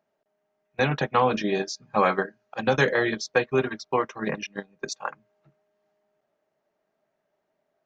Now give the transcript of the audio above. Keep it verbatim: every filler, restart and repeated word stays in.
Nanotechnology is, however, another area of speculative exploratory engineering at this time.